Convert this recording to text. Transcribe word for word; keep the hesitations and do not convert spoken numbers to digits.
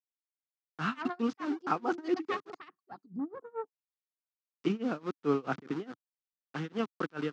Ah, Ah, betul sekali, saking sama saya juga, Mas. Iya, betul. Akhirnya akhirnya perkalian